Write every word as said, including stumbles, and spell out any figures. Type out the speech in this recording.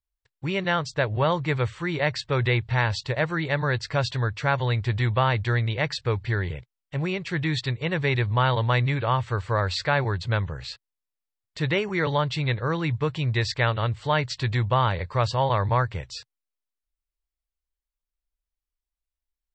We announced that we'll give a free Expo Day pass to every Emirates customer traveling to Dubai during the Expo period, and we introduced an innovative Mile a Minute offer for our Skywards members. Today we are launching an early booking discount on flights to Dubai across all our markets.